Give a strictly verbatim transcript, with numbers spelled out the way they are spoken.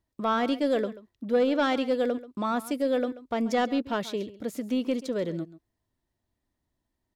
വാരികകളും ദ്വൈവാരികകളും മാസികകളും പഞ്ചാബി ഭാഷയിൽ പ്രസിദ്ധീകരിച്ചുവരുന്നു.